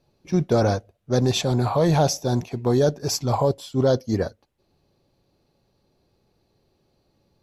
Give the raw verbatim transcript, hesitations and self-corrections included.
وجود دارد و نشانه‌هایی هستند که باید اصلاحات صورت گیرد.